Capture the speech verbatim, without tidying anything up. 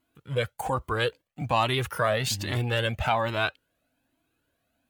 the corporate body of Christ, mm-hmm. and then empower that